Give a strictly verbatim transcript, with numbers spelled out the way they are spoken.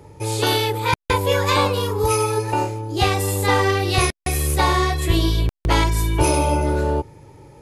Sheep, have you any wool? Yes, sir, yes, sir, three bags full.